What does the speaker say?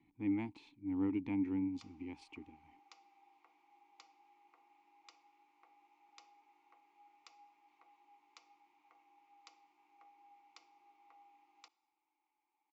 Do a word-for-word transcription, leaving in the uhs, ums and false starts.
They met in the rhododendrons of yesterday.